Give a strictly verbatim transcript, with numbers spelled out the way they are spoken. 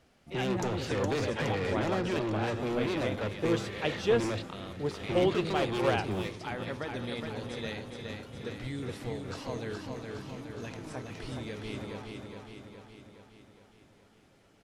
転校生で、えー、ななじゅうにんの役員になりたって I just was holding my breath. I read the manual today. The beautiful color, like encyclopedia media.